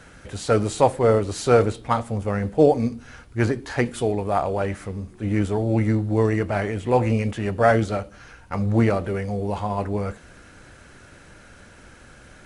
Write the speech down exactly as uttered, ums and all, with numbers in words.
So the software as a service platform is very important because it takes all of that away from the user. All you worry about is logging into your browser, and we are doing all the hard work.